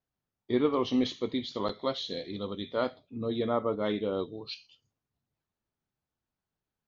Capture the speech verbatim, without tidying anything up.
Era dels més petits de la classe i, la veritat, no hi anava gaire a gust.